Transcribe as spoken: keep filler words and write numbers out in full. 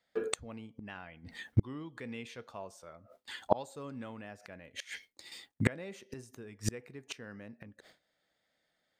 twenty-nine. Guru Ganesha Khalsa, also known as Ganesh. Ganesh is the executive chairman and